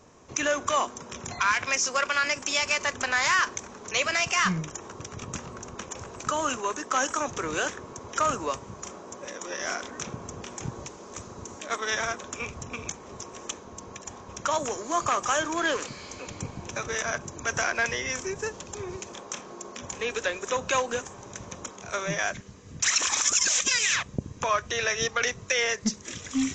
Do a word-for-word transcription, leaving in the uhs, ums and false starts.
Kilo को आठ में शुगर बनाने को दिया गया था, बनाया नहीं बनाया क्या? क्या हुआ अभी? काय कहाँ पर हो यार? क्या हुआ? अबे यार अबे यार क्या हुआ? हुआ का काय रो रहे हो? अबे यार बताना नहीं किसी से। नहीं बताएंगे, बताओ क्या हो गया? अबे यार पॉटी लगी बड़ी तेज।